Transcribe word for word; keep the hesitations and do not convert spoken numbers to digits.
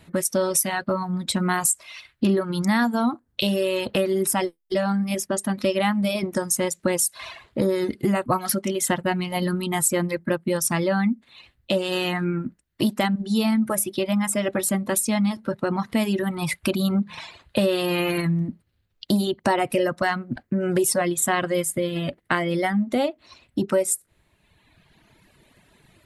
pues todo sea como mucho más iluminado. Eh, el salón es bastante grande, entonces pues el- la, vamos a utilizar también la iluminación del propio salón. Em, y también, pues si quieren hacer presentaciones, pues podemos pedir un screen em, y para que lo puedan mm, visualizar desde adelante y pues